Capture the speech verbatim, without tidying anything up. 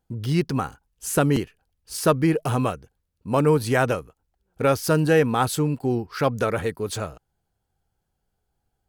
गीतमा समिर, सब्बिर अहमद, मनोज यादव र सञ्जय मासुमको शब्द रहेको छ।